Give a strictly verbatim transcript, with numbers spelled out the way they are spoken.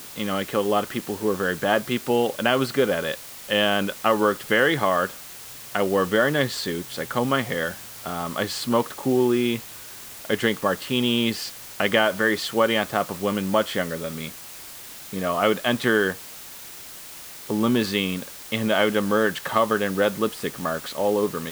You know, I killed a lot of people who were very bad people, and I was good at it. And I worked very hard. I wore very nice suits. I combed my hair. Um, I smoked coolly. I drank martinis. I got very sweaty on top of women much younger than me. You know, I would enter a limousine and I would emerge covered in red lipstick marks all over me.